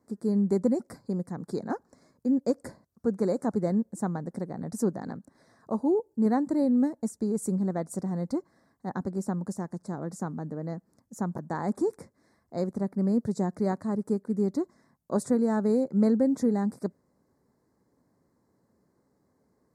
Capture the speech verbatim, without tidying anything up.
කින් දෙදෙනෙක් හිමිකම් කියනවා. ඉන් එක් පුද්ගලයෙක් අපි දැන් සම්බන්ධ කරගන්නට සූදානම්. ඔහු නිරන්තරයෙන්ම එස් බී එස් සිංහල වැඩසටහනට අපගේ සම්මුඛ සාකච්ඡාවලට සම්බන්ධ වන සම්පත්දායකෙක්. ඒ විතරක් නෙමෙයි ප්‍රජා ක්‍රියාකාරිකයෙක් විදියට ඕස්ට්‍රේලියාවේ මෙල්බන් ශ්‍රී ලාංකික